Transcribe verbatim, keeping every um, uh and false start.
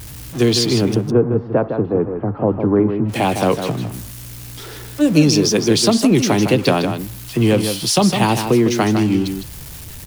There's, you know, the, the, the steps of it are called duration, path, outcome. What it means is that there's something you're trying to get done, and you have some pathway you're trying to use.